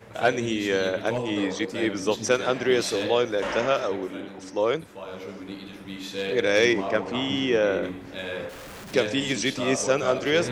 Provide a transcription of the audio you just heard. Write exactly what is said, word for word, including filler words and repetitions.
انهي انهي جي تي اي بالظبط؟ سان اندرياس اونلاين لعبتها او الاوفلاين؟ غير هي كان في كان في جي تي اي سان اندرياس